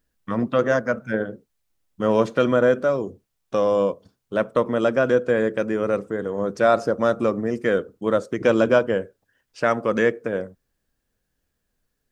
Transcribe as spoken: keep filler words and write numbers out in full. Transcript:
हम तो क्या करते हैं, मैं हॉस्टल में रहता हूँ, तो लैपटॉप में लगा देते हैं एक आधी हॉरर फिल्म, वो चार से पांच लोग मिलके पूरा स्पीकर लगा के शाम को देखते हैं।